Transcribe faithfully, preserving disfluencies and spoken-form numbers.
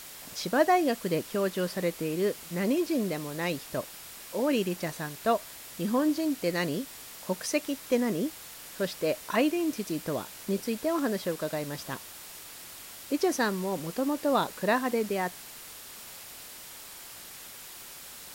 千葉大学で教授をされている何人でもない人、大利リチャさんと日本人って何？国籍って何？そしてアイデンティティとはについてお話を伺いました。リチャさんももともとはクラハで出会って